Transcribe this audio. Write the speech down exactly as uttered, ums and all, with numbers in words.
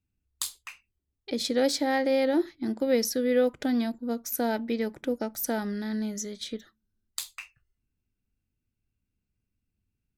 Ekiro kya leero enkuba esuubirwa okutonnya okuva ku ssaawa bbiri okutuuka ku ssaawa munaana ez'ekiro.